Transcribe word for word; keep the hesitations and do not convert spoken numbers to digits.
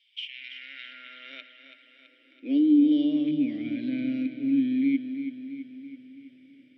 والله على كل